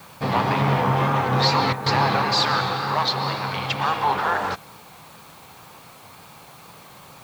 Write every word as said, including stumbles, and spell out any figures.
Nothing. Silk is that uncertain rustling of each purple curtain.